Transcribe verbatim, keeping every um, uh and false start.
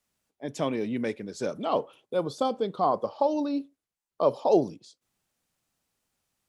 Antonio, you making this up. No, there was something called the Holy of Holies.